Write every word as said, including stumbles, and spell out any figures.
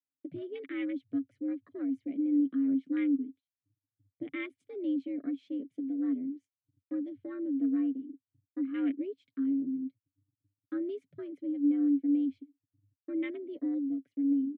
The pagan Irish books were of course written in the Irish language, but as to the nature or shapes of the letters, or the form of the writing, or how it reached Ireland, on these points we have no information, for none of the old books remain.